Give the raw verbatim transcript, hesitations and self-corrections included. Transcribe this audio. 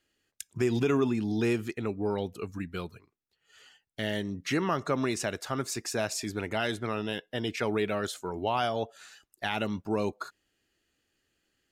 They literally live in a world of rebuilding. And Jim Montgomery has had a ton of success. He's been a guy who's been on N H L radars for a while. Adam broke